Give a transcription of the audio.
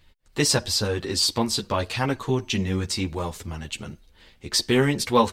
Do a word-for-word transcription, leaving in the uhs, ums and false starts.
This episode is sponsored by Canaccord Genuity Wealth Management. Experienced wealth